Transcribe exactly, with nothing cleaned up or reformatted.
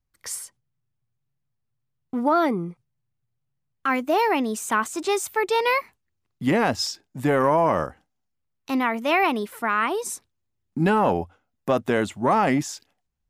One. Are there any sausages for dinner? Yes, there are. And are there any fries? No, but there's rice